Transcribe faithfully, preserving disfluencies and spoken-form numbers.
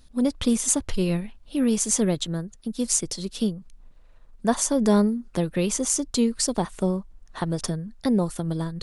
When it pleases a peer, he raises a regiment and gives it to the king. Thus have done their graces the Dukes of Athol, Hamilton, and Northumberland.